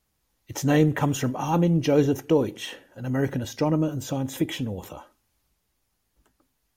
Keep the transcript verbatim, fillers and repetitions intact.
Its name comes from Armin Joseph Deutsch, an American astronomer and science fiction author.